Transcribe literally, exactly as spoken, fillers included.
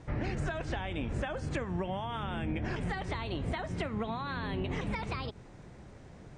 So shiny, so strong. So shiny, so strong. So shiny.